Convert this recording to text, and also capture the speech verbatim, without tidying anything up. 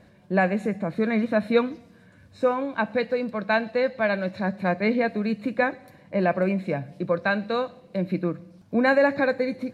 la desestacionalización son aspectos importantes para nuestra estrategia turística en la provincia y, por tanto, en Fitur. Una de las características